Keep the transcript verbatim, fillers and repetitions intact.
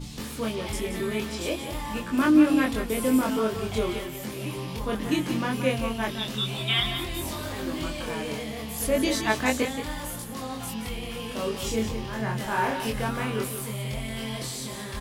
fwenyo tiend weche, gik mamiyo ng'ato bedo mabor gi jowetene, kod gik mageng'o ng'ato hinya yo makare. Swedish Academy kauchiel mar apar higa mar